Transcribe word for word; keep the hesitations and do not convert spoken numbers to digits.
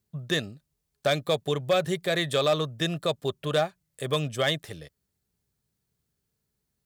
ଉଦ୍ଦିନ୍ ତାଙ୍କ ପୂର୍ବାଧିକାରୀ ଜଲାଲୁଦ୍ଦିନ୍‌ଙ୍କ ପୁତୁରା ଏବଂ ଜ୍ୱାଇଁ ଥିଲେ ।